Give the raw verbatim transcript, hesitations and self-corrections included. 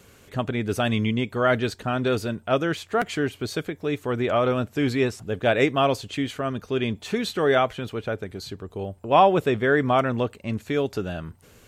company designing unique garages, condos, and other structures specifically for the auto enthusiast. They've got eight models to choose from, including two-story options, which I think is super cool, while with a very modern look and feel to them.